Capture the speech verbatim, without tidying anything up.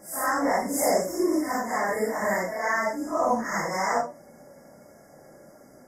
ซาวด์แบบพิเศษที่มีคำกล่าวหรืออะไรก็ได้ที่พระองค์อ่านแล้ว